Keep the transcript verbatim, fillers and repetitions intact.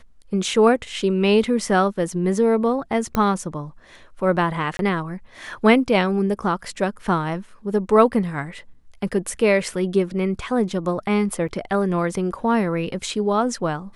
In short, she made herself as miserable as possible for about half an hour, went down when the clock struck five with a broken heart, and could scarcely give an intelligible answer to Eleanor's inquiry if she was well.